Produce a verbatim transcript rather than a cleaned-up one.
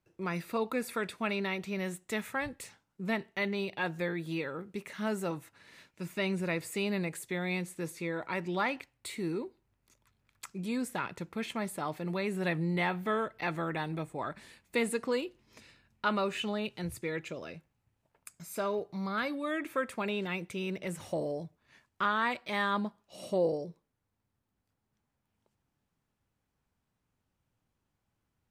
my focus for twenty nineteen is different than any other year because of the things that I've seen and experienced this year. I'd like to use that to push myself in ways that I've never, ever done before, physically, emotionally, and spiritually. So my word for twenty nineteen is whole. I am whole.